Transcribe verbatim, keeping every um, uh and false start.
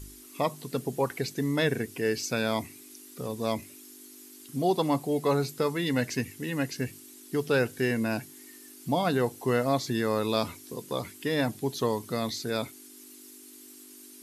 Hattutemppu-podcastin merkeissä ja tuota, muutama kuukausi sitten viimeksi, viimeksi juteltiin maajoukkueen asioilla tuota, G M Putsoon kanssa ja